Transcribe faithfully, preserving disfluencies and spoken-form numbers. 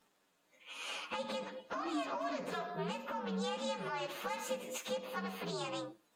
Hy kin al his oare troppen net kombinearje mei it foarsitterskip fan de feriening.